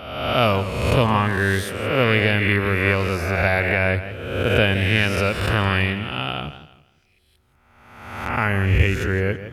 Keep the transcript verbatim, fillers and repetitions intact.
oh, Kilmonger's really gonna be revealed as the bad guy. But then he ends up killing uh, Iron Patriot.